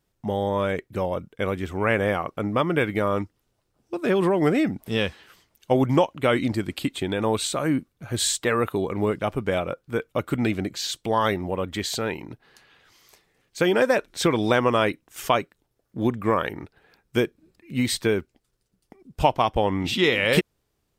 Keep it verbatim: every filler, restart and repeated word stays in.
my God. And I just ran out. And Mum and Dad are going, what the hell's wrong with him? Yeah. I would not go into the kitchen, and I was so hysterical and worked up about it that I couldn't even explain what I'd just seen. So you know that sort of laminate fake wood grain that used to pop up on... Yeah.